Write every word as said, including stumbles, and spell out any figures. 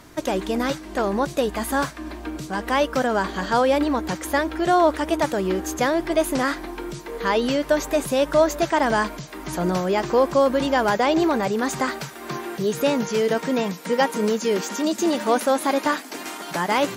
なきゃいけないと思っていたそう。若い頃は母親にもたくさん苦労をかけたというちちゃんうくですが、俳優として成功してからはその親孝行ぶりが話題にもなりました。にせんじゅうろくねんくがつにじゅうしちにちに放送されたバラエテ